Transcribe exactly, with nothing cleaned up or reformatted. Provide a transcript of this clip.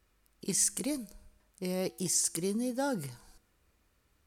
Iskrin. Det er Iskrin i dag.